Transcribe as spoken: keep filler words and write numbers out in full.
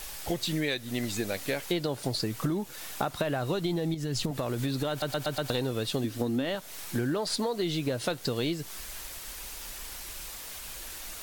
continuer à dynamiser Dunkerque et d'enfoncer le clou. Après la redynamisation par le Busgrad, la rénovation du front de mer, le lancement des Gigafactories